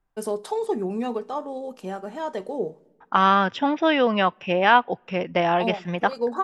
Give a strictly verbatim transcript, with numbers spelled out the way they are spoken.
그래서 청소 용역을 따로 계약을 해야 되고, 아, 청소용역 계약? 오케이. 네, 어, 알겠습니다. 그리고